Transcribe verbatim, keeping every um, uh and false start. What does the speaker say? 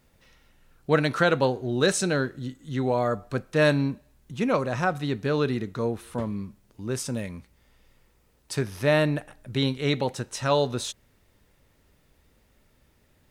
what an incredible listener y- you are. But then, you know, to have the ability to go from listening to then being able to tell the